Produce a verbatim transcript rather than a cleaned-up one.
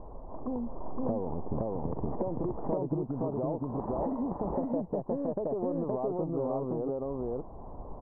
Tá bom, tá bom. Então, truque faz aqui muito em Portugal. Acabou de nevar, como puderam ver.